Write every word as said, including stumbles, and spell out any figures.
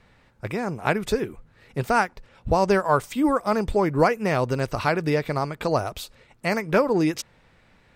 Again, I do too. In fact, while there are fewer unemployed right now than at the height of the economic collapse, anecdotally it's